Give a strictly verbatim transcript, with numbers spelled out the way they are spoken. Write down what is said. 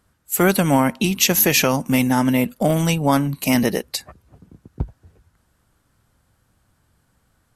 Furthermore, each official may nominate only one candidate.